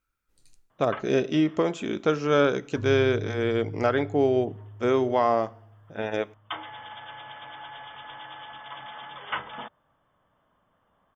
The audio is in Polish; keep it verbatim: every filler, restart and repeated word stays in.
Tak, i powiem Ci też, że kiedy na rynku była